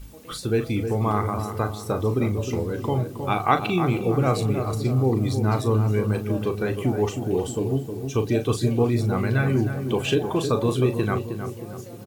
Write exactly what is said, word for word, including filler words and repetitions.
Svätý pomáha stať sa dobrým človekom? A akými obrazmi a symbolmi znázorňujeme túto tretiu božskú osobu? Čo tieto symboly znamenajú? To všetko sa dozviete na